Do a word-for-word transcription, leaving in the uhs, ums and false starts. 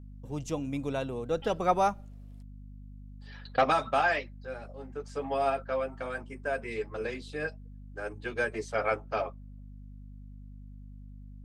hujung minggu lalu. Doktor, apa khabar? Khabar baik uh, untuk semua kawan-kawan kita di Malaysia dan juga di serantau.